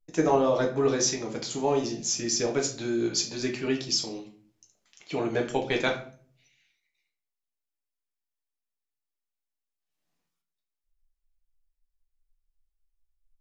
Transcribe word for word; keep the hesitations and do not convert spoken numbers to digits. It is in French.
C'était dans le Red Bull Racing. En fait, souvent, ils- c'est c'est- en fait c'est deux, c'est deux écuries qui sont qui ont le même propriétaire.